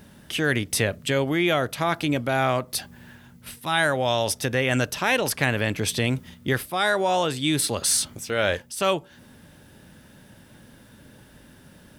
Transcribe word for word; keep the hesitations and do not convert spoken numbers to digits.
Security tip. Joe, we are talking about firewalls today, and the title's kind of interesting. Your firewall is useless. That's right. So